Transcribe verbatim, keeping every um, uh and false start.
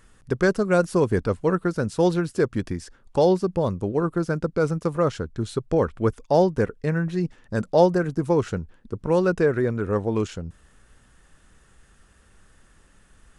The Petrograd Soviet of Workers' and Soldiers' Deputies calls upon the workers and the peasants of Russia to support with all their energy and all their devotion the proletarian revolution.